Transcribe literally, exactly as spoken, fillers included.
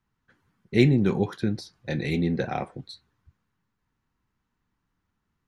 Een in de ochtend en een in de avond.